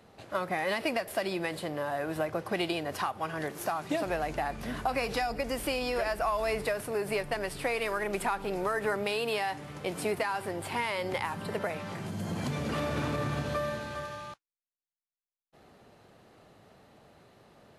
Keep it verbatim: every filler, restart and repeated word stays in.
Okay, and I think that study you mentioned, uh, it was like liquidity in the top one hundred stocks or yeah. something like that. Okay, Joe, good to see you. As always, Joe Saluzzi of Themis Trading. We're going to be talking merger mania in two thousand ten after the break.